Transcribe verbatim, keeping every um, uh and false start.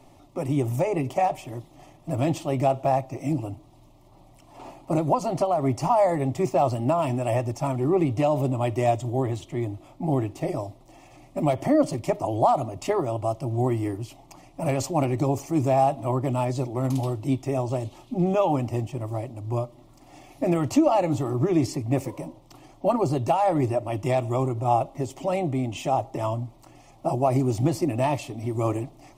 but he evaded capture and eventually got back to England. But it wasn't until I retired in two thousand nine that I had the time to really delve into my dad's war history in more detail. And my parents had kept a lot of material about the war years, and I just wanted to go through that and organize it, learn more details. I had no intention of writing a book. And there were two items that were really significant. One was a diary that my dad wrote about his plane being shot down uh, while he was missing in action. He wrote it.